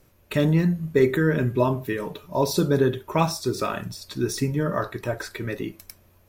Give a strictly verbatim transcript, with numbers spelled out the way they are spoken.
Kenyon, Baker and Blomfield all submitted cross-designs to the Senior Architects Committee.